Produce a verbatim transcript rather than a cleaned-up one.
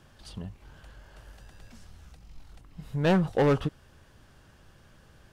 ვთნენ. მე ყოველთვის